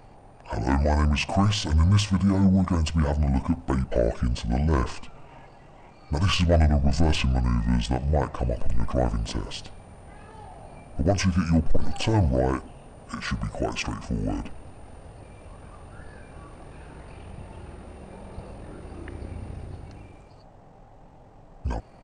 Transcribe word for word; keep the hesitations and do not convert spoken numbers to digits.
Hello, my name is Chris, and in this video we're going to be having a look at bay parking to the left. Now this is one of the reversing manoeuvres that might come up on your driving test. But once you get your point of turn right, it should be quite straightforward. Now,